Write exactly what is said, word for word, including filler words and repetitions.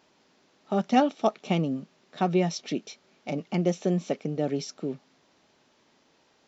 Hotel Fort Canning Carver Street and Anderson Secondary School